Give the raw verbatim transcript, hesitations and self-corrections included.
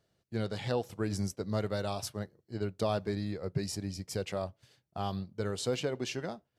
you know, the health reasons that motivate us, when it, either diabetes, obesities, et cetera, um, that are associated with sugar.